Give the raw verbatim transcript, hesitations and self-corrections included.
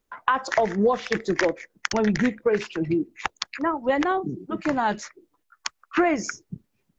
act of worship to God when we give praise to Him. Now, we are now looking at praise